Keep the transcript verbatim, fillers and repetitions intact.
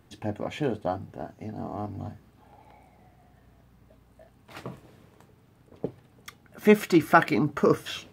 Pepper. I should have done that, you know. I'm like fifty fucking puffs.